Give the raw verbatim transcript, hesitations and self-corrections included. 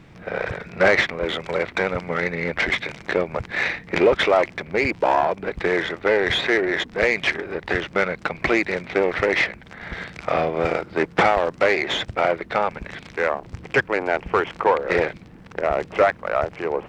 uh, nationalism left in them or any interest in government. It looks like to me, Bob, that there's a very serious danger that there's been a complete infiltration of uh, the power base by the communists. Yeah, particularly in that first core. Yeah. Yeah, exactly. I feel the